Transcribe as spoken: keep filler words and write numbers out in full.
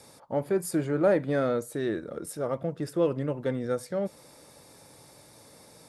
En fait, ce jeu-là, eh bien, c'est, ça raconte l'histoire d'une organisation